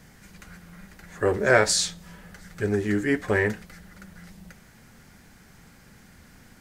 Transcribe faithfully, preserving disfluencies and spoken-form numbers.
from S in the U V plane